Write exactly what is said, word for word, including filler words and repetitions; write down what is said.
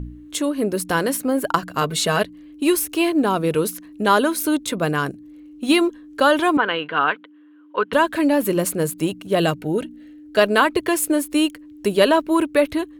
چھُ ہندوستانس منٛز اکھ آبشار یُس کینٛہہ ناوِ روٚس نالَو سۭتۍ چھُ بنان یِم کلرامانئی گھاٹ، اتراکھنڈا ضلعس نزدیٖک یلاپور، کرناٹکس نزدیٖک تہٕ یلاپور پٮ۪ٹھٕ۔